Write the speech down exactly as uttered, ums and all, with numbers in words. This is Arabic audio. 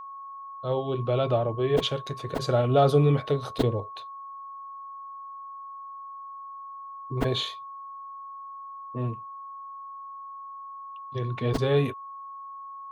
أول بلد عربية شاركت في كأس العالم، لا أظن محتاج اختيارات. ماشي. مم. الجزائر.